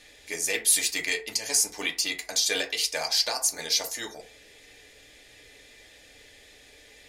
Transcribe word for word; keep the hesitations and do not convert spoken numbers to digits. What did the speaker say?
Selbstsüchtige Interessenpolitik anstelle echter staatsmännischer Führung.